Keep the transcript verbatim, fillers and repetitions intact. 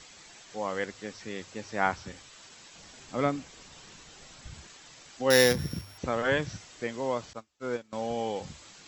o a ver qué se, qué se hace. Hablan, pues, sabes, tengo bastante de no,